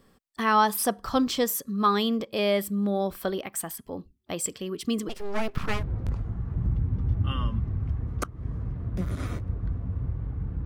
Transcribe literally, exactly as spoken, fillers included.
our subconscious mind is more fully accessible, basically, which means we can reprogram. Um.